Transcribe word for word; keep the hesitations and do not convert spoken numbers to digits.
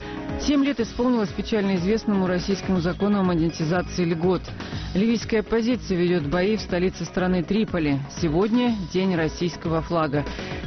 Семь лет исполнилось печально известному российскому закону о монетизации льгот. Ливийская оппозиция ведет бои в столице страны Триполи. Сегодня день российского флага.